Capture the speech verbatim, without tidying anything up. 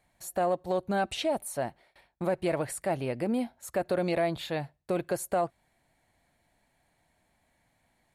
стала плотно общаться, во-первых, с коллегами, с которыми раньше только стал